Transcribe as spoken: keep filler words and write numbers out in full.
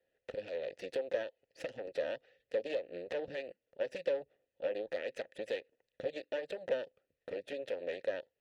佢係嚟自中國，失控咗，有啲人唔高興。我知道，我了解習主席，佢熱愛中國，佢尊重美國，